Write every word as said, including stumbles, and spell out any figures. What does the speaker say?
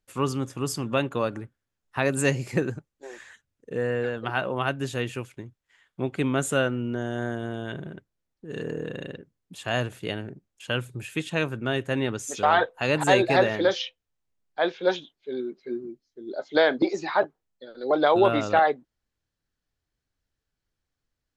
فلوس من فلوس من البنك واجري، حاجات زي كده. مم. آه، مح- ومحدش هيشوفني. ممكن مثلا آه، آه، مش عارف يعني، مش عارف، مش فيش حاجة في دماغي تانية، بس مش آه، عارف. حاجات زي هل كده هل يعني. فلاش هل فلاش في ال... في, ال... في الافلام بيأذي حد يعني، ولا هو لا لا. بيساعد؟